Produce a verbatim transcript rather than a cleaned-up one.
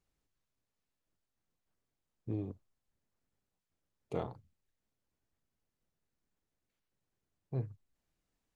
嗯，对啊，嗯。